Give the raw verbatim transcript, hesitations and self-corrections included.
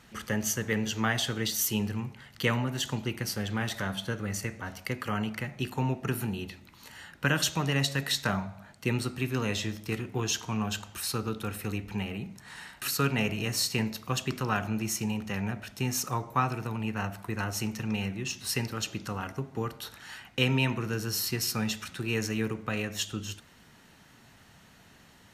É importante sabermos mais sobre este síndrome, que é uma das complicações mais graves da doença hepática crónica, e como o prevenir. Para responder a esta questão, temos o privilégio de ter hoje connosco o professor doutor Filipe Neri. O professor Neri é assistente hospitalar de Medicina Interna, pertence ao quadro da Unidade de Cuidados Intermédios do Centro Hospitalar do Porto, é membro das Associações Portuguesa e Europeia de Estudos